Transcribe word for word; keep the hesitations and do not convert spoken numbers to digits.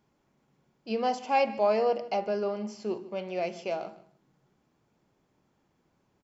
You must try boiled abalone soup when you are here